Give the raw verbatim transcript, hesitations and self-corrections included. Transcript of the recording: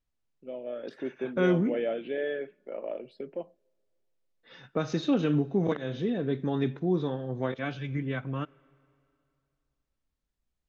Genre, euh, est-ce que tu aimes Euh, bien oui, voyager, faire, euh, je sais pas. bah, c'est sûr, j'aime beaucoup voyager. Avec mon épouse, on voyage régulièrement.